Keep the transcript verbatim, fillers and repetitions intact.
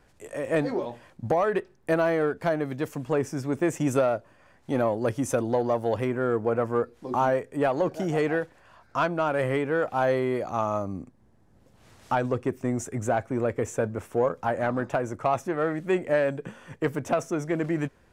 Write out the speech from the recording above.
And we will. Bard and I are kind of at different places with this. He's a, you know, like he said, low-level hater or whatever. Low I yeah, low-key hater. I'm not a hater. I um, I look at things exactly like I said before. I amortize the cost of everything, and if a Tesla is going to be the